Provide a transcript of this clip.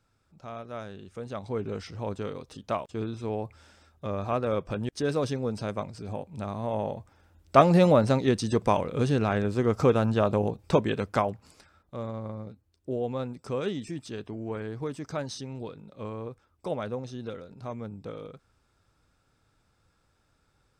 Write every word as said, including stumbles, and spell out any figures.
他在分享会的时候就有提到，就是说，呃，他的朋友接受新闻采访之后，然后当天晚上业绩就爆了，而且来的这个客单价都特别的高。呃，我们可以去解读为会去看新闻而购买东西的人，他们的